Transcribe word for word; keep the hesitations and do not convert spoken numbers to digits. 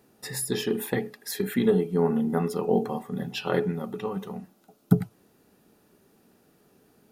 Der statistische Effekt ist für viele Regionen in ganz Europa von entscheidender Bedeutung.